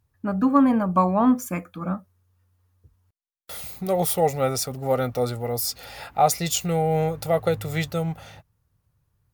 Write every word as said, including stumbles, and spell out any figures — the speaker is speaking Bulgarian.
Надуване на балон в сектора? Много сложно е да се отговори на този въпрос. Аз лично това, което виждам,